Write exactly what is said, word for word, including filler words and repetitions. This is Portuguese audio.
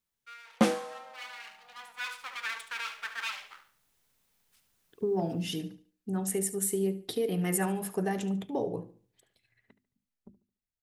Longe. Não sei se você ia querer, mas é uma faculdade muito boa.